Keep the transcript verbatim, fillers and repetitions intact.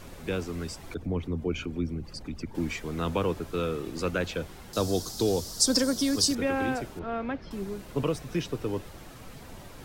обязанность как можно больше вызнать из критикующего. Наоборот, это задача того, кто... Смотри, какие у тебя э, мотивы. Ну, просто ты что-то вот